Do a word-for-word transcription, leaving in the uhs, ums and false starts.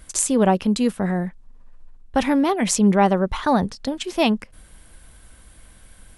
see what I can do for her. But her manner seemed rather repellent, don't you think?